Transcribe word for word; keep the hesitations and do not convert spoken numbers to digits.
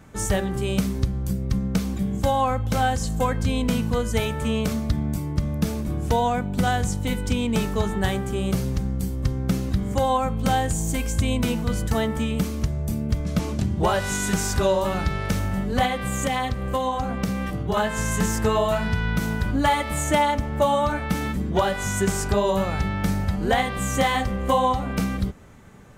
seventeen. four plus fourteen equals eighteen. four plus fifteen equals nineteen. four plus sixteen equals twenty. What's the score? Let's add four. What's the score? Let's add four. What's the score? Let's add four.